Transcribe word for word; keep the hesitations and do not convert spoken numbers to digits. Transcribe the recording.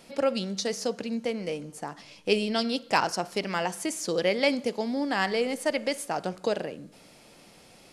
provincia e soprintendenza ed in ogni caso, afferma l'assessore, l'ente comunale ne sarebbe stato al corrente.